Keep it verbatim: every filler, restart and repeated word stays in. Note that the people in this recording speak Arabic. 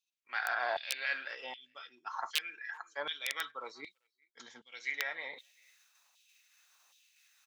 ما ال- ال- يعني الب- حرفيا حرفيا اللعيبه البرازيل اللي في البرازيل يعني